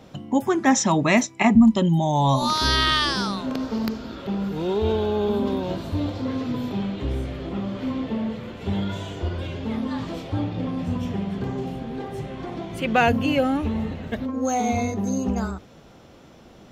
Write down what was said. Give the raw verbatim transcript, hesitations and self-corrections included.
pupunta sa West Edmonton Mall. Wow! Oh. Si Baggy, oh. Pwede na.